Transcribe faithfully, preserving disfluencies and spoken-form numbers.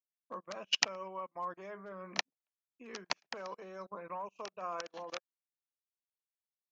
Ernesto Margevin fell ill and also died while there.